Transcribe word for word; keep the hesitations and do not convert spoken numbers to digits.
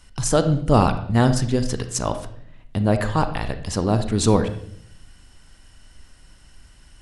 A sudden thought now suggested itself, and I caught at it as a last resort.